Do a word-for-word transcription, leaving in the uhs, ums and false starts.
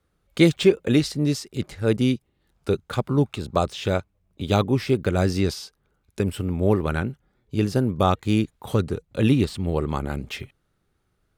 کینٛہہ چھِ علی سٕنٛدِس اِتحٲدی تہٕ کھپلوُ کِس بادشاہ یاگو شے گلازی یس تٔمۍ سُنٛد مول ونان، ییٚلہِ زن باقٕی خۅد علی یس مول مانان چھِ ۔